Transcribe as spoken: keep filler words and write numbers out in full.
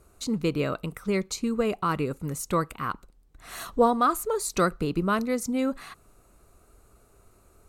video and clear two-way audio from the Stork app. While Massimo's Stork baby monitors knew,